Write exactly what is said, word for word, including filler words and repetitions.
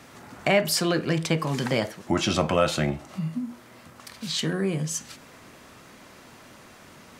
Absolutely tickled to death. Which is a blessing. Mm-hmm. It sure is.